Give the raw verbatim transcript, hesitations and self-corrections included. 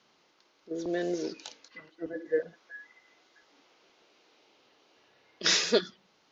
Mais ou menos isso. Vamos fazer grande.